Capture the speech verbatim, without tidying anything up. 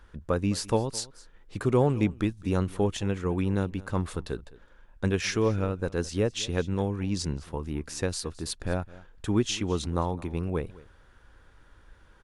By these thoughts, he could only bid the unfortunate Rowena be comforted, and assure her that as yet she had no reason for the excess of despair to which she was now giving way.